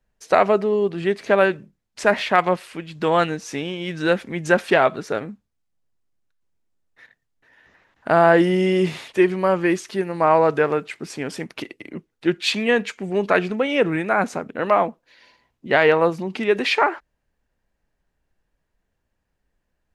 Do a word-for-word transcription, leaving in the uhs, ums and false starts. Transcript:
Gostava do, do jeito que ela se achava fudidona, assim, e desaf- me desafiava, sabe? Aí teve uma vez que numa aula dela, tipo assim, eu sempre que eu, eu tinha, tipo, vontade no banheiro, urinar, sabe? Normal. E aí elas não queriam deixar.